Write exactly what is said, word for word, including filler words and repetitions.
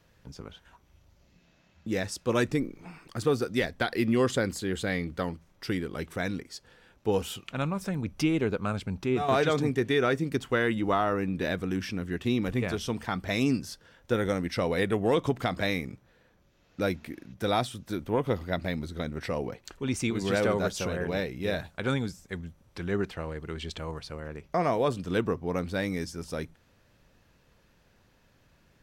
of it. Yes, but I think, I suppose that, yeah, that in your sense, you're saying don't treat it like friendlies. But and I'm not saying we did or that management did. No, I don't think they did. I think it's where you are in the evolution of your team. I think yeah. there's some campaigns that are going to be throwaway. The World Cup campaign, like the last, the, the World Cup campaign was a kind of a throwaway. Well, you see, it was we just over so straight early. away. Yeah. yeah, I don't think it was, it was deliberate throwaway, but it was just over so early. Oh no, it wasn't deliberate. But what I'm saying is, it's like